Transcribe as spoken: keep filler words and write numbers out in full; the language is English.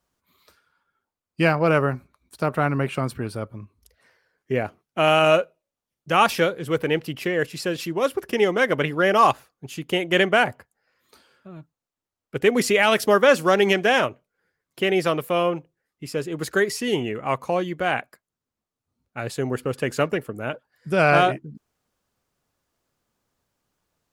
Yeah, whatever. Stop trying to make Shawn Spears happen. Yeah. Uh, Dasha is with an empty chair. She says she was with Kenny Omega, but he ran off, and she can't get him back. Uh, but then we see Alex Marvez running him down. Kenny's on the phone. He says, "It was great seeing you. I'll call you back." I assume we're supposed to take something from that. The, uh,